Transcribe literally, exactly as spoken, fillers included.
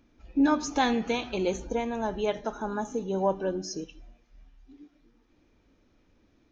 No obstante, el estreno en abierto jamás se llegó a producir.